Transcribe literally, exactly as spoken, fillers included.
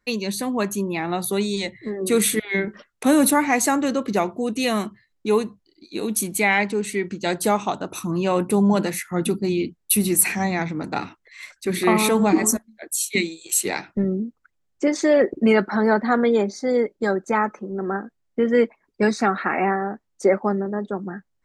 已经生活几年了，所以就嗯是朋友圈儿还相对都比较固定，有有几家就是比较交好的朋友，周末的时候就可以聚聚餐呀什么的，就是生活还算哦，比较惬意一些。嗯，就是你的朋友他们也是有家庭的吗？就是有小孩啊，结婚的那种吗？